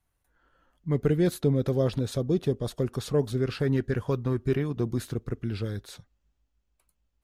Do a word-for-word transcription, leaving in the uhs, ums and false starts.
Мы приветствуем это важное событие, поскольку срок завершения переходного периода быстро приближается.